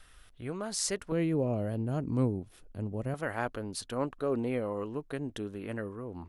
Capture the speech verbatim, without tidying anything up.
You must sit where you are and not move, and whatever happens, don't go near or look into the inner room.